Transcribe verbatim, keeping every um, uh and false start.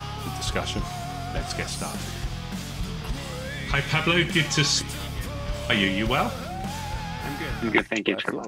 the discussion. Let's get started. Hi Pablo, good to see you. You well? I'm good. I'm good, thank you. Trevor.